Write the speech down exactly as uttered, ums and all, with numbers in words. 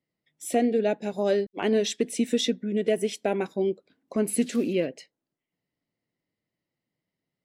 Scène de la Parole eine spezifische Bühne der Sichtbarmachung konstituiert.